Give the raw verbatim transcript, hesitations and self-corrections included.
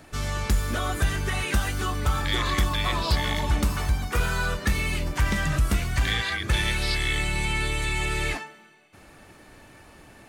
noventa e oito ponto um Clube F M.